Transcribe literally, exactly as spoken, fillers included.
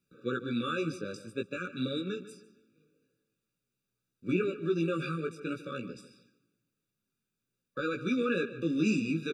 what it reminds us is that that moment, we don't really know how it's going to find us. Right? Like, we want to believe that